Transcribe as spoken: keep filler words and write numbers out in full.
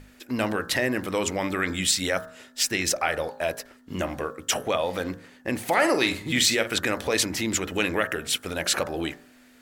number ten. And for those wondering, U C F stays idle at number twelve. And and finally, U C F is going to play some teams with winning records for the next couple of weeks.